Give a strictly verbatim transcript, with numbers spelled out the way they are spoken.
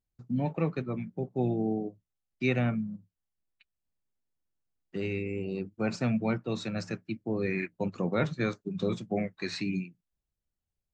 No creo que tampoco quieran eh, verse envueltos en este tipo de controversias, entonces supongo que sí,